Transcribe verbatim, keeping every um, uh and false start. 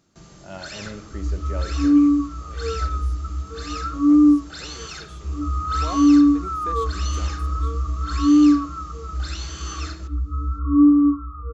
uh, an increase of jellyfish. Well, many fish eat jellyfish.